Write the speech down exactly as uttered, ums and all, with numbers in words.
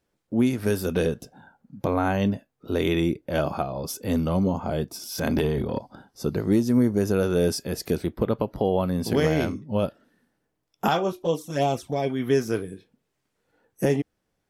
we visited Blind Lady Ale House in Normal Heights, San Diego. So the reason we visited this is because we put up a poll on Instagram. Wait, what? I was supposed to ask why we visited. And you,